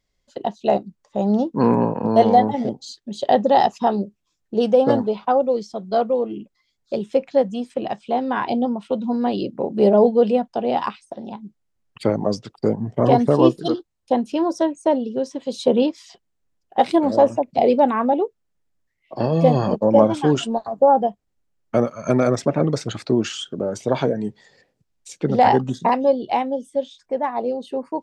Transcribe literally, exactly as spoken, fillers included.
في الافلام، فاهمني؟ ده اللي انا مش مش قادره افهمه، ليه دايما فاهم. بيحاولوا يصدروا ال- الفكره دي في الافلام، مع ان المفروض هم يبقوا بيروجوا ليها بطريقه احسن يعني. فاهم قصدك، فاهم فاهم كان فاهم في قصدك. فيلم كان في مسلسل ليوسف الشريف، اخر اه مسلسل تقريبا عمله، كان اه ما بيتكلم عن اعرفوش. الموضوع ده. انا انا انا سمعت عنه بس ما شفتوش بقى الصراحه، يعني حسيت ان الحاجات لا، دي. اعمل اعمل سيرش كده عليه وشوفه،